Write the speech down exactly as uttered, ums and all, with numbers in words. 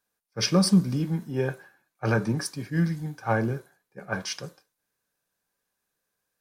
Verschlossen blieben ihr allerdings die hügeligen Teile der Altstadt.